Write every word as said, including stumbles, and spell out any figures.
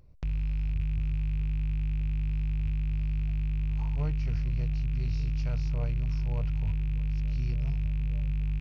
хочешь я тебе сейчас свою фотку скину